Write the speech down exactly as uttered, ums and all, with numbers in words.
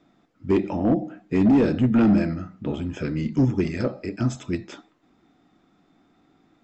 Béhan est né à Dublin même, dans une famille ouvrière et instruite.